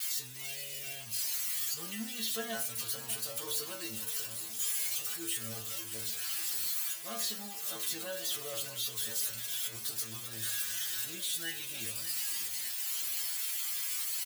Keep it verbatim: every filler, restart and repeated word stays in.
Но не вниз, понятно, потому что там просто воды нет. Отключена вода. Максимум обтирались влажными салфетками. Вот это была их личная гигиена.